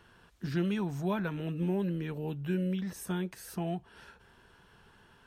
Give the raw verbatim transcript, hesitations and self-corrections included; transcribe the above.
Je mets aux voix l'amendement numéro deux mille cinq cents.